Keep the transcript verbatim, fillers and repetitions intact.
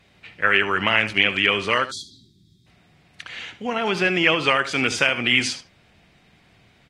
Area reminds me of the Ozarks. When I was in the Ozarks in the seventies,